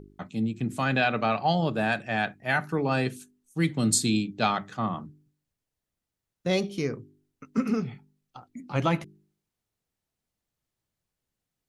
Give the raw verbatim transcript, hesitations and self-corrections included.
And you can find out about all of that at afterlife frequency dot com. Thank you. I'd like to